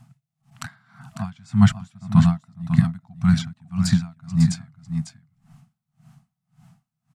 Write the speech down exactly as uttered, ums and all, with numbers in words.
Ale že se máš pustit na to zákazníky, aby koupili třeba ti velcí zákazníci.